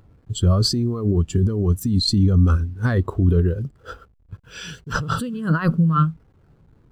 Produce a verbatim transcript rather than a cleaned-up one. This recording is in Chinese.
主要是因为我觉得我自己是一个蛮爱哭的人。所以你很爱哭吗？